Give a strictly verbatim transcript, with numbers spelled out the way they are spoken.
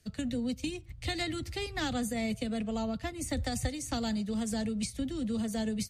کردووتی کە لە لووتکەی ناڕەزایەتیە بەربڵاوەکانی سەرتاسەری ساڵانی دوو هەزار و بیست و دوو و دوو هەزار و بیست